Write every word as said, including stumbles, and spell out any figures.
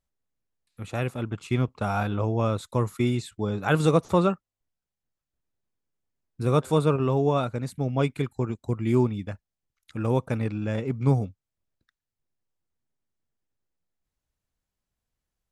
مش عارف الباتشينو بتاع اللي هو سكارفيس، وعارف ذا جاد فازر. ذا جاد فازر اللي هو كان اسمه مايكل كور... كورليوني ده، اللي هو كان ال... ابنهم.